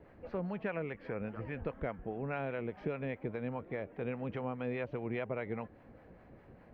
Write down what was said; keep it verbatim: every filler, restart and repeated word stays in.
Son muchas las lecciones en distintos campos. Una de las lecciones es que tenemos que tener mucho más medidas de seguridad para que no